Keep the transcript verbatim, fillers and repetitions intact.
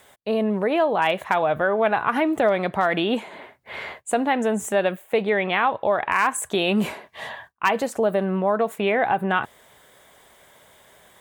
In real life, however, when I'm throwing a party, sometimes instead of figuring out or asking, I just live in mortal fear of not